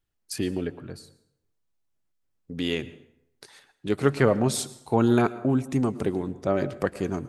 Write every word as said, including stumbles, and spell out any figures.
Sí, moléculas. Bien. Yo creo que vamos con la última pregunta, a ver, para que no